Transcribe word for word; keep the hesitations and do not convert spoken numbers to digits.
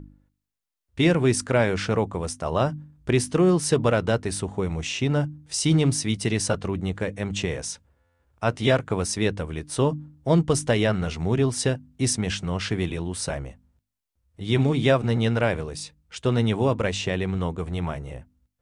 Первый с краю широкого стола пристроился бородатый сухой мужчина в синем свитере сотрудника эм че эс. От яркого света в лицо он постоянно жмурился и смешно шевелил усами. Ему явно не нравилось, что на него обращали много внимания.